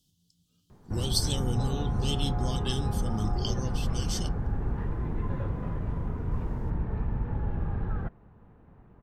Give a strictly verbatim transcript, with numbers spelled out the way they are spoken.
Was there an old lady brought in from an auto smash-up?